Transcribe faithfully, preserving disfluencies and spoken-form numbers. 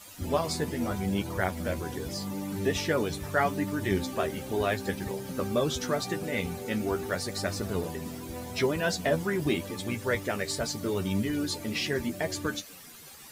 while sipping on unique craft beverages. This show is proudly produced by Equalize Digital, the most trusted name in WordPress accessibility. Join us every week as we break down accessibility news and share the experts